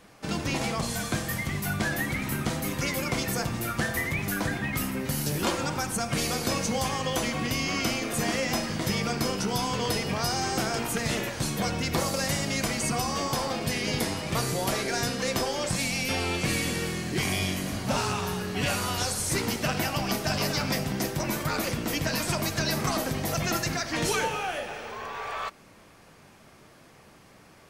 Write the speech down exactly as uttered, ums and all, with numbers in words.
Viva il congiuolo di pinze, viva il congiuolo di panze, quanti problemi risolti, ma poi grande così. Italia, sì, Italia no, Italia di a me, c'è comprare, Italia sopra, Italia pronta, la terra dei cacchi, uè!